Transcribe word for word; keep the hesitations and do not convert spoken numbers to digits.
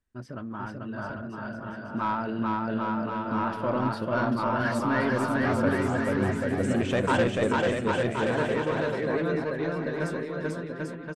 مثلا مع ال مع ال مع ال مع فرنسا مع اسماعيل اسماعيل بس مش شايف عارف شايف عارف